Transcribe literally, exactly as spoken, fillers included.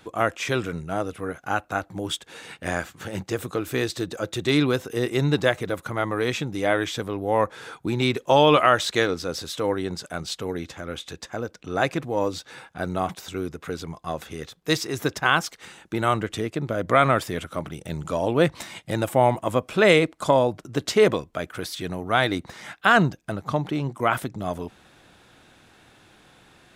our children, now that we're at that most uh, difficult phase to uh, to deal with in the decade of commemoration, the Irish Civil War, we need all our skills as historians and storytellers to tell it like it was and not through the prism of hate. This is the task being undertaken by Branagh Theatre Company in Galway in the form of a play called The Table by Christian O'Reilly and an accompanying graphic novel